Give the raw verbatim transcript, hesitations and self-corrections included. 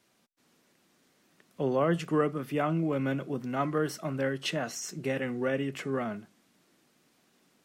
A large group of young women with numbers on their chests getting ready to run.